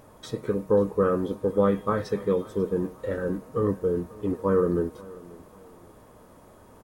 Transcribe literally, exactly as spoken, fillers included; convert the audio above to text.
Bicycle programs provide bicycles within an urban environment.